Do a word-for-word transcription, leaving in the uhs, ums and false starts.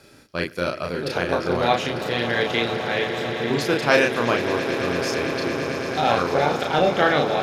Like the other Like a tight end Parker from like Washington or a Jalen Hyatt or something. Who's the tight end from, like, North Dakota State too? Uh, Or Kraft? I like Darnell Washington.